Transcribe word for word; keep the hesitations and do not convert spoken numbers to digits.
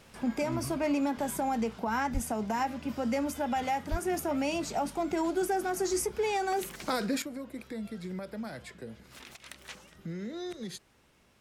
Um tema sobre alimentação adequada e saudável que podemos trabalhar transversalmente aos conteúdos das nossas disciplinas. Ah, deixa eu ver o que, que tem aqui de matemática. Hum,